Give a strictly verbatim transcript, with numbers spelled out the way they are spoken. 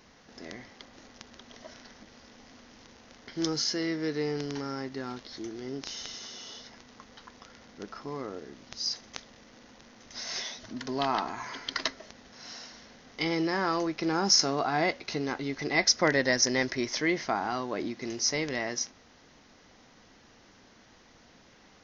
There. I'll save it in my document. Records. Blah. And now we can also, I can, you can export it as an M P three file. What you can save it as